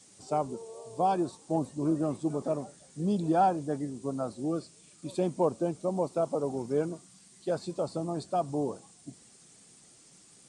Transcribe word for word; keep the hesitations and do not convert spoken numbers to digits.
Sábado, vários pontos do Rio Grande do Sul botaram milhares de agricultores nas ruas. Isso é importante para mostrar para o governo que a situação não está boa.